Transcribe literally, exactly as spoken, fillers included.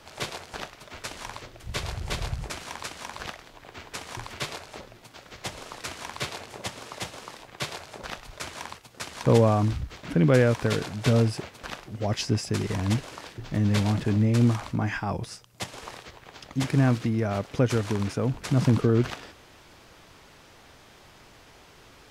So um, if anybody out there does watch this to the end and they want to name my house, you can have the uh, pleasure of doing so. Nothing crude.